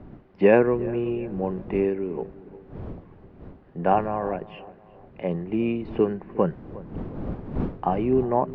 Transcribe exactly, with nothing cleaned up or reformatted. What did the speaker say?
Jeremy Monteiro, Danaraj, and Lee Shu Fen. Are you not